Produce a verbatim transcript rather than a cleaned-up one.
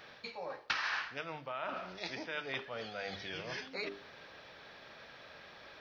four. Ganun ba? We sell eight point nine zero.